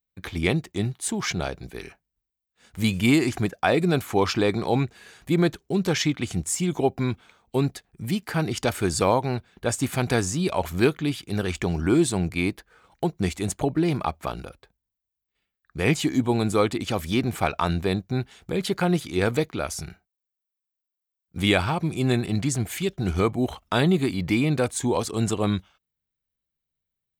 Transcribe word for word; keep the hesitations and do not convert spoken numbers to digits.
Klientin zuschneiden will? Wie gehe ich mit eigenen Vorschlägen um, wie mit unterschiedlichen Zielgruppen und wie kann ich dafür sorgen, dass die Fantasie auch wirklich in Richtung Lösung geht und nicht ins Problem abwandert? Welche Übungen sollte ich auf jeden Fall anwenden, welche kann ich eher weglassen? Wir haben Ihnen in diesem vierten Hörbuch einige Ideen dazu aus unserem